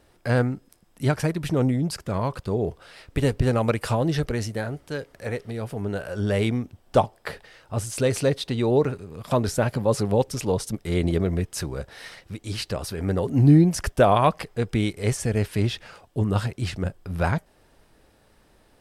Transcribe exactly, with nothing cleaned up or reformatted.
Ähm, ich habe gesagt, du bist noch neunzig Tage da. Bei den, bei den amerikanischen Präsidenten redet man ja von einem lame duck. Also das letzte Jahr kann er sagen, was er will, das lässt ihm eh niemand mehr zu. Wie ist das, wenn man noch neunzig Tage bei S R F ist und nachher ist man weg?